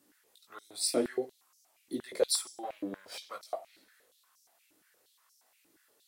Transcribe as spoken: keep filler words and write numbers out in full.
le Sayo Hidekatsu Shibata.